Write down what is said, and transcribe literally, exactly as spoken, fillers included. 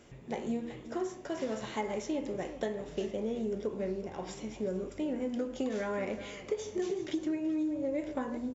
like you cause cause it was a highlight so you have to like turn your face and then you look very like obsessed with your looks then you like looking around right then she like this videoing me eh very funny